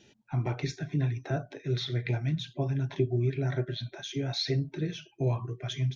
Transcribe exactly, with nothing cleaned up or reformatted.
Amb aquesta finalitat, els reglaments poden atribuir la representació a centres o agrupacions